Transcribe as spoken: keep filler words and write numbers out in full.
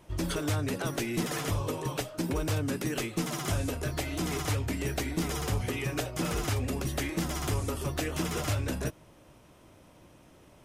خلاني أضيع وانا ما دري. انا ابي قلبي يبي روحي انا ارجو موت فيه دون خطير هذا انا